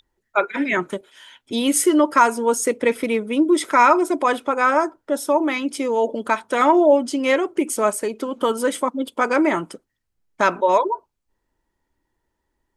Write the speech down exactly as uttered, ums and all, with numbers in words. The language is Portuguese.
Pagamento. E se no caso você preferir vir buscar, você pode pagar pessoalmente, ou com cartão, ou dinheiro ou Pix. Eu aceito todas as formas de pagamento. Tá bom?